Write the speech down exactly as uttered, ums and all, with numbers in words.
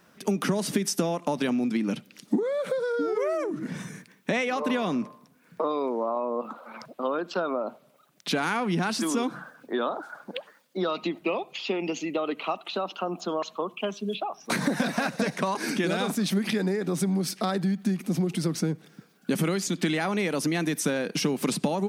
Und CrossFit-Star Adrian Mundwiller. Hey Adrian! Oh wow, hallo zusammen. Ciao, wie hast du es so? Ja, ja, tipptopp. Schön, dass ich da den Cut geschafft habe, um als Podcast zu arbeiten. Der Cut, genau. Ja, das ist wirklich ein Nähe, das muss eindeutig, das musst du so sehen. Ja, für uns natürlich auch näher. Also wir haben jetzt äh, schon vor ein paar